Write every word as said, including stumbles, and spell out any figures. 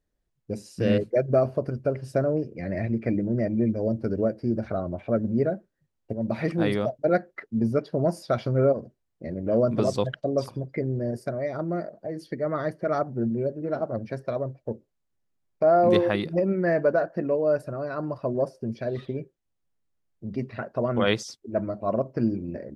بس آه، امم. جت بقى في فتره ثالثه ثانوي، يعني اهلي كلموني قالوا لي اللي هو انت دلوقتي داخل على مرحله كبيره، فما تضحيش ايوه بمستقبلك بالذات في مصر عشان الرياضه. يعني اللي هو انت بعد ما بالظبط. تخلص ممكن ثانويه عامه عايز في جامعه عايز تلعب الرياضه دي العبها، مش عايز تلعبها انت حر. دي حقيقة. فالمهم بدات اللي هو ثانويه عامه خلصت مش عارف ايه. جيت ح- طبعا كويس. لما تعرضت ل-